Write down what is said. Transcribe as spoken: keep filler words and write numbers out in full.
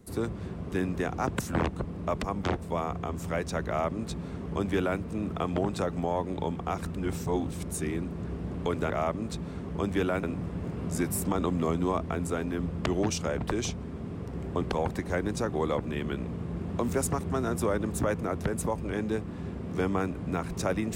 Denn der Abflug ab Hamburg war am Freitagabend und wir landen am Montagmorgen um acht Uhr fünfzehn und am Abend und wir landen, sitzt man um neun Uhr an seinem Büroschreibtisch und brauchte keinen Tag Urlaub nehmen. Und was macht man an so einem zweiten Adventswochenende, wenn man nach Tallinn